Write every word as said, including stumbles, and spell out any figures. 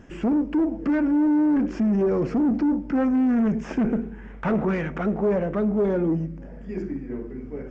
Sunt tuperiți, eu, sunt tuperiți. Pancuera, pancuera, pancuera lui. Chi è scritto?